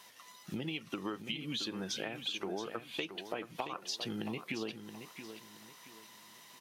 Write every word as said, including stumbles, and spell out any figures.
Many of the reviews in this app store are faked by bots to manipulate